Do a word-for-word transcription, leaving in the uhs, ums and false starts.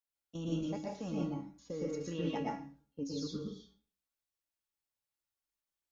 En esa escena se despliega Jesús.